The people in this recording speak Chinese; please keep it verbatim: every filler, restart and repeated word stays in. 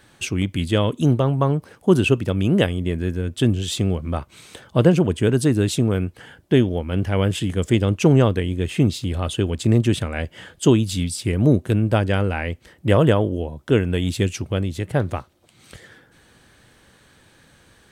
属于比较硬邦邦或者说比较敏感一点的政治新闻吧。哦，但是我觉得这则新闻对我们台湾是一个非常重要的一个讯息哈，所以我今天就想来做一集节目，跟大家来聊聊我个人的一些主观的一些看法。